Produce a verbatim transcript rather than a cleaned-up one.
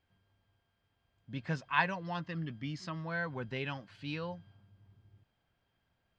Because I don't want them to be somewhere where they don't feel